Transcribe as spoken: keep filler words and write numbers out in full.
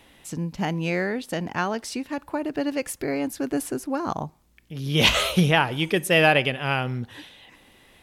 in ten years. And Alex, you've had quite a bit of experience with this as well. Yeah, yeah, you could say that again. Um,